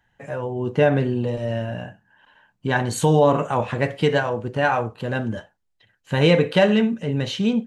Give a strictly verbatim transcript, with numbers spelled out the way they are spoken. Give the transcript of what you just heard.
وتعمل آه، يعني صور او حاجات كده او بتاع او الكلام ده. فهي بتكلم الماشين